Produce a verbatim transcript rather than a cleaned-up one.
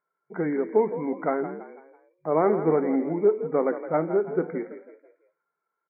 Caigué pels Lucans abans de la vinguda d'Alexandre d'Epir.